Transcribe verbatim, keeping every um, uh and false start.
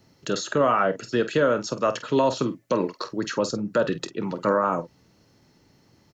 Describe the appearance of that colossal bulk which was embedded in the ground.